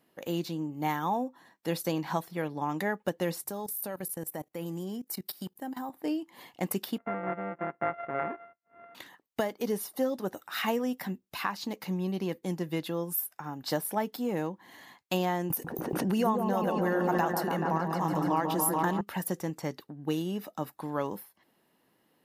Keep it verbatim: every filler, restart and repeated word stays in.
aging now, they're staying healthier longer, but there's still services that they need to keep them healthy and to keep them. But it is filled with a highly compassionate community of individuals um, just like you. And we all know that we're about to embark on the largest unprecedented wave of growth